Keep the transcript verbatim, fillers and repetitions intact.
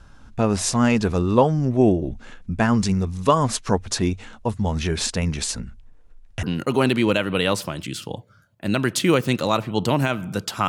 by the side of a long wall bounding the vast property of Monjo Stengerson. Are going to be what everybody else finds useful. And number two, I think a lot of people don't have the time